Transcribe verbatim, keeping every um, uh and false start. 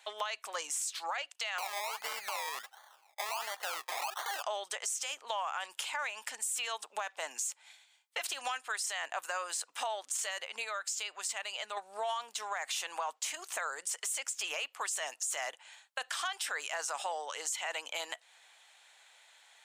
likely strike down old state law on carrying concealed weapons. fifty-one percent of those polled said New York State was heading in the wrong direction, while two-thirds, sixty-eight percent, said the country as a whole is heading in